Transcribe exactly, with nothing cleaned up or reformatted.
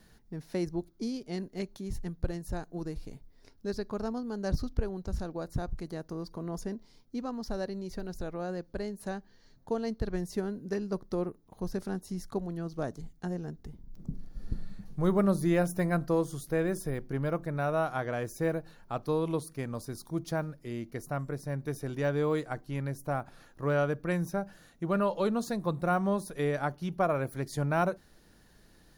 en Facebook y en X en Prensa U D G. Les recordamos mandar sus preguntas al WhatsApp que ya todos conocen y vamos a dar inicio a nuestra rueda de prensa con la intervención del doctor José Francisco Muñoz Valle. Adelante. Muy buenos días, tengan todos ustedes. Eh, primero que nada, agradecer a todos los que nos escuchan y que están presentes el día de hoy aquí en esta rueda de prensa. Y bueno, hoy nos encontramos eh, aquí para reflexionar